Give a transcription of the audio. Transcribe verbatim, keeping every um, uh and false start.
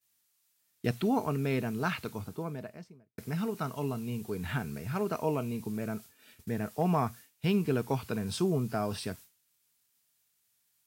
Ja tuo on meidän lähtökohta, tuo on meidän esimerkki. Me halutaan olla niin kuin hän. Me ei haluta olla niin kuin meidän, meidän oma henkilökohtainen suuntaus ja